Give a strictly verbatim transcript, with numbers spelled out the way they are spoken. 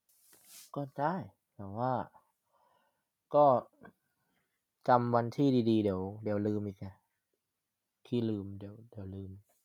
ก็ได้ แต่ว่า ก็จำวันที่ดี ๆ เดี๋ยว เดี๋ยวลืมอีกไง ขี้ลืม เดี๋ยว เดี๋ยวลืม